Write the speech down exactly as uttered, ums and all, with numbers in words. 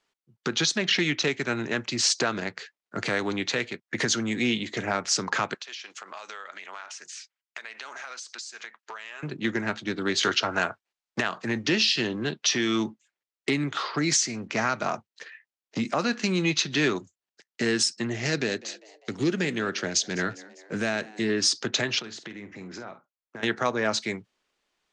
but just make sure you take it on an empty stomach, okay, when you take it, because when you eat, you could have some competition from other amino acids. And I don't have a specific brand. You're going to have to do the research on that. Now, in addition to increasing GABA, the other thing you need to do is inhibit the glutamate neurotransmitter that is potentially speeding things up. Now, you're probably asking,